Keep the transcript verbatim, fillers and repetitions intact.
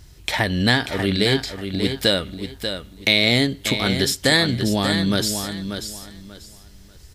cannot relate with them, and to understand one must